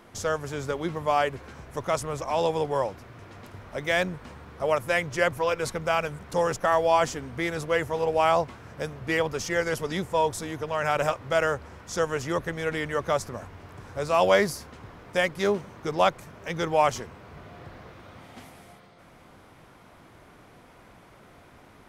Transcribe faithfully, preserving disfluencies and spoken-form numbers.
services that we provide for customers all over the world. Again, I want to thank Jeb for letting us come down and tour his car wash and be in his way for a little while and be able to share this with you folks so you can learn how to help better service your community and your customer. As always, thank you, good luck, and good washing.